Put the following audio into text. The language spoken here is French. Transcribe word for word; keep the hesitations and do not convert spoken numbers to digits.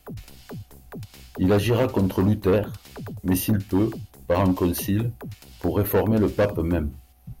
Il agira contre Luther, mais s'il peut, par un concile, pour réformer le pape même.